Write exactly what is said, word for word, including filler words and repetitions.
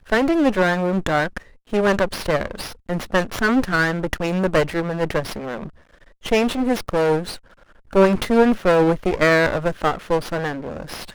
Finding the drawing-room dark, he went upstairs, and spent some time between the bedroom and the dressing-room, changing his clothes, going to and fro with the air of a thoughtful somnambulist.